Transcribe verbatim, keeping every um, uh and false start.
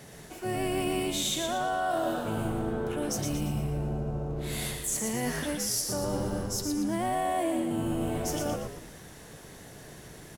Що він прозрів, це Христос мене зробив.